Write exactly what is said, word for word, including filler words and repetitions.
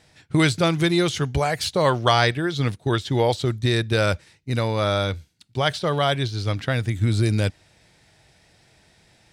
who has done videos for Black Star Riders, and of course, who also did, uh, you know, uh, Black Star Riders is, I'm trying to think who's in that.